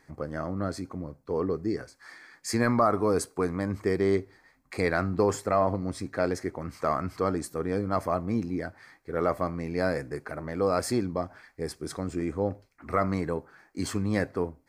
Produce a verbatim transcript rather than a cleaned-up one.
acompañaba uno así como todos los días. Sin embargo, después me enteré que eran dos trabajos musicales que contaban toda la historia de una familia, que era la familia de, de Carmelo da Silva, y después con su hijo Ramiro y su nieto,